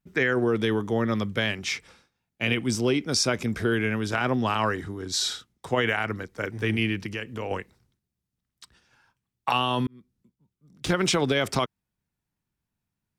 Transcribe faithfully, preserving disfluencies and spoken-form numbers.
there where they were going on the bench, and it was late in the second period, and it was Adam Lowry who was quite adamant that they needed to get going. Um, Kevin Cheveldayoff talked